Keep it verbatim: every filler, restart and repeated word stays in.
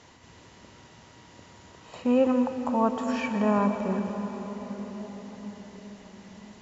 фильм кот в шляпе